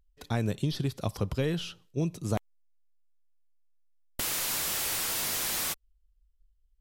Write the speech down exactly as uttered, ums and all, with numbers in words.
eine Inschrift auf Hebräisch und sein